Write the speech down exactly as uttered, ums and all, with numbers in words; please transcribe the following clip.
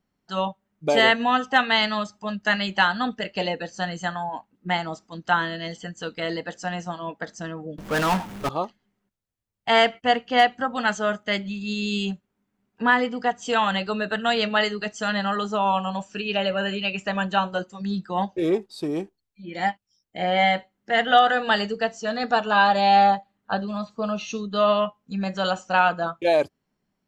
C'è Bene. molta meno spontaneità, non perché le persone siano meno spontanee, nel senso che le persone sono persone ovunque, no? Ah, È perché è proprio una sorta di maleducazione, come per noi è maleducazione, non lo so, non offrire le patatine che stai mangiando al tuo amico, sì, sì. dire. Eh, per loro è maleducazione parlare ad uno sconosciuto in mezzo alla strada. Certo.